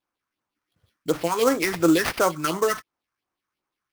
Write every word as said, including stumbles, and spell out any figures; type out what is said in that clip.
The following is the list of number of